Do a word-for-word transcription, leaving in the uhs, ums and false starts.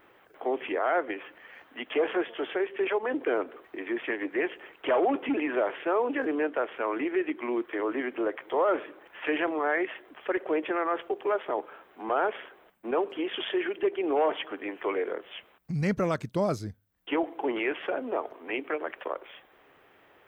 confiáveis de que essa situação esteja aumentando. Existem evidências que a utilização de alimentação livre de glúten ou livre de lactose seja mais frequente na nossa população, mas não que isso seja o diagnóstico de intolerância. Nem para lactose? Que eu conheça, não, nem para lactose.